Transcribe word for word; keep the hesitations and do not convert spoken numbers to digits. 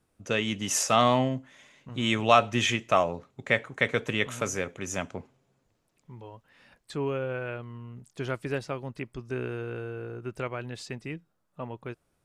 da edição e o Uhum. lado digital. O que é que, o que é que eu teria que Uhum. fazer, por exemplo? Boa. Tu, ahm, tu já fizeste algum tipo de, de trabalho neste sentido? Alguma coisa?